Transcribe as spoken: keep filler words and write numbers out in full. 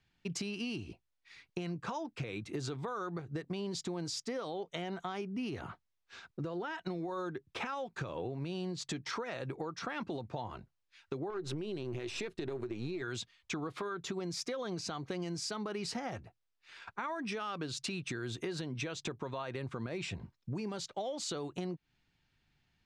T E. Inculcate is a verb that means to instill an idea. The Latin word calco means to tread or trample upon. The word's meaning has shifted over the years to refer to instilling something in somebody's head. Our job as teachers isn't just to provide information. We must also in